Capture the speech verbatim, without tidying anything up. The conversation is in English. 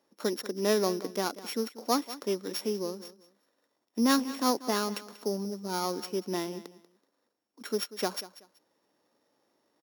The prince could no longer doubt that she was quite as clever as he was, and now he felt bound to perform the vow that he had made, which was just